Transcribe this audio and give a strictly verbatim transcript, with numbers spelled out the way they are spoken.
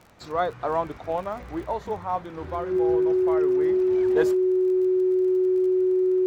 It's right around the corner. We also have the Novari Mall not far away. There's